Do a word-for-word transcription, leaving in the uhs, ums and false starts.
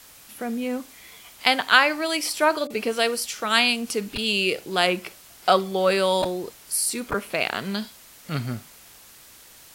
from you. And I really struggled because I was trying to be like a loyal super fan. Mm-hmm.